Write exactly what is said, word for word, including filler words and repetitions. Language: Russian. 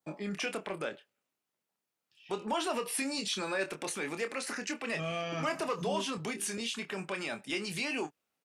им что-то продать. Вот можно вот цинично на это посмотреть? Вот я просто хочу понять, а, у этого ну... должен быть циничный компонент. Я не верю